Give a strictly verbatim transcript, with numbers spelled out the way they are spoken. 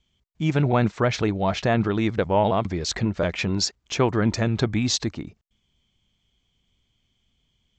Even when freshly washed and relieved of all obvious confections, children tend to be sticky.